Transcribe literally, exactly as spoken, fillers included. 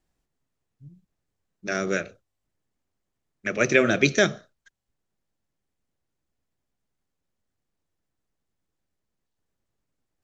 A ver, ¿me podés tirar una pista?